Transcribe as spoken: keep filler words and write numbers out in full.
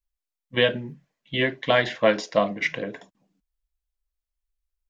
werden hier gleichfalls dargestellt.